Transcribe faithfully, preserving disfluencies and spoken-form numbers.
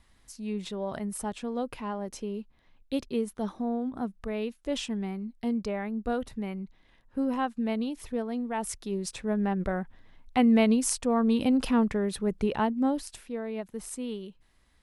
As usual in such a locality, it is the home of brave fishermen and daring boatmen who have many thrilling rescues to remember and many stormy encounters with the utmost fury of the sea.